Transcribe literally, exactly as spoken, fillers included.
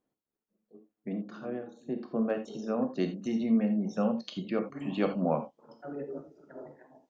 Une traversée traumatisante et déshumanisante qui dure plusieurs mois.